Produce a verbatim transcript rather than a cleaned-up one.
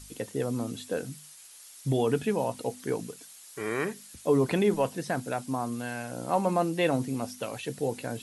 negativa mönster. Både privat och på jobbet. Mm. Och då kan det ju vara till exempel att man, ja, men man, det är någonting man stör sig på kanske.